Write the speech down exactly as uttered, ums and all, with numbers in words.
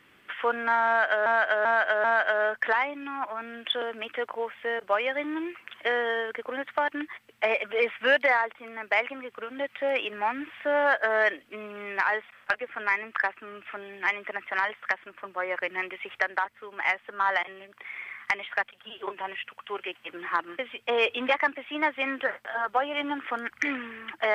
von äh, äh, äh, kleinen und äh, mittelgroßen Bäuerinnen äh, gegründet worden. Äh, es wurde als in Belgien gegründet, in Mons, äh, als Folge von einem Treffen, von einem internationales Treffen von Bäuerinnen, die sich dann dazu zum ersten Mal ein, eine Strategie und eine Struktur gegeben haben. In der Campesina sind äh, Bäuerinnen von äh,